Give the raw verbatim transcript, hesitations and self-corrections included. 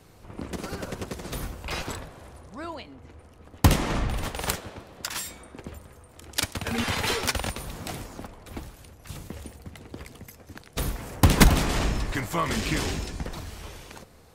Ruined. Confirming kill.